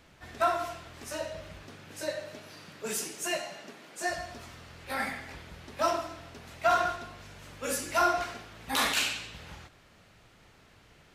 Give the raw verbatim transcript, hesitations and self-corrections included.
Come, sit, sit. Lucy, sit, sit. Come here. Come, come. Lucy, come.